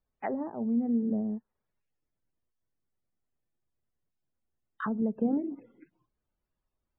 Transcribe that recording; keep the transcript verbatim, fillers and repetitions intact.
قالها او من الحبل كامل.